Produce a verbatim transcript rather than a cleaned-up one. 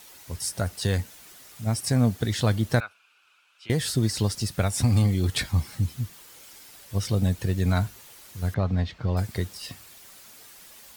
v podstate na scénu prišla gitara tiež v súvislosti s pracovným výučom. V poslednej triede na základnej škole, keď